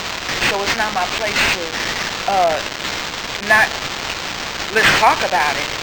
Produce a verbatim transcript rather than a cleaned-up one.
So it's not my place to uh, not, let's talk about it.